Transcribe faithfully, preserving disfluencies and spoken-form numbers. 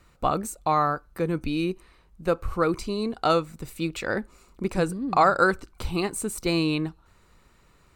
bugs are going to be the protein of the future because mm. our Earth can't sustain